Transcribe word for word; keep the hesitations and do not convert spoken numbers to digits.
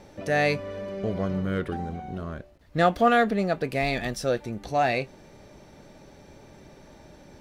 day, or by murdering them at night. Now, upon opening up the game and selecting play,